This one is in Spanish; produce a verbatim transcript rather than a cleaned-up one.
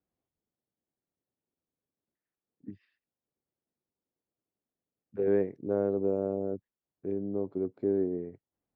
Y, bebé, la verdad, eh, no creo que